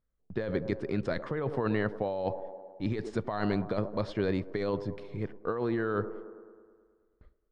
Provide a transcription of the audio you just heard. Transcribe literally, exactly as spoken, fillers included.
Devitt gets the inside cradle for a near fall. He hits the fireman gutbuster that he failed to hit earlier.